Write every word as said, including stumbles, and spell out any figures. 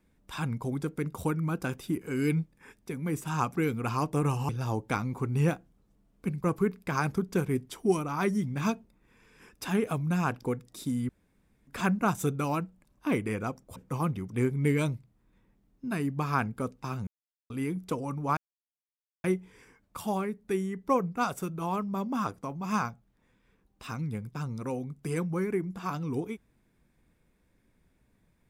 ท่านคงจะเป็นคนมาจากที่อื่นจึงไม่ทราบเรื่องราวตลอดเหล่ากังคนเนี้ยเป็นประพฤติการทุจริตชั่วร้ายยิ่งนักใช้อำนาจกดขี่คันราษฎรให้ได้รับความร้อนอยู่เนืองๆในบ้านก็ตั้งเลี้ยงโจรไว้คอยตีปล้นราษฎรมามากต่อมากทั้งยังตั้งโรงเตรียมไว้ริมทางหลวงอีก